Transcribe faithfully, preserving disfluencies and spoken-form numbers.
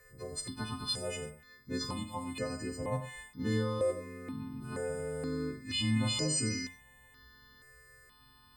Dans ce petit personnage, d'être envie de prendre du karaté au savoir. Mais euh, euh, j'ai eu la chance.